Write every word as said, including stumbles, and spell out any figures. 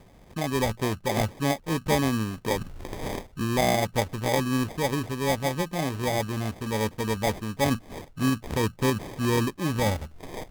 de la coopération économique. La porte-parole du ministère russe de l'Affaires étrangères a dénoncé le retrait de Washington du traité de ciel ouvert.